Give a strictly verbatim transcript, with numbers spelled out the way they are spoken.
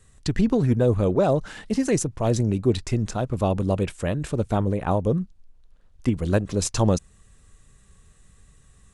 To people who know her well, it is a surprisingly good tintype of our beloved friend for the family album. The relentless Thomas